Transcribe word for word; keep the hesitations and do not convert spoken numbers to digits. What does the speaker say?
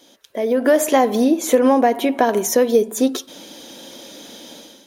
La Yougoslavie, seulement battue par les Soviétiques,